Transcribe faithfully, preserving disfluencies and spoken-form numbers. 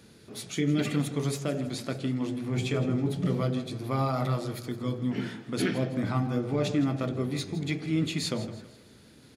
Z przyjemnością skorzystaliby z takiej możliwości, aby móc prowadzić dwa razy w tygodniu bezpłatny handel właśnie na targowisku, gdzie klienci są.